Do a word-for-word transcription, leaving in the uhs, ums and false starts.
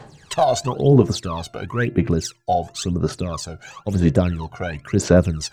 cast, not all of the stars, but a great big list of some of the stars. So obviously Daniel Craig, Chris Evans,